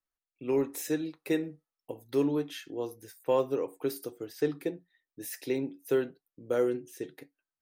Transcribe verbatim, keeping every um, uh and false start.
Lord Silken of Dulwich was the father of Christopher Silken, the acclaimed third Baron Silken.